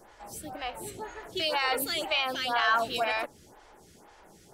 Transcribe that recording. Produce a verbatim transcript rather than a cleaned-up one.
Just like a nice fan, like, fan find out here. Where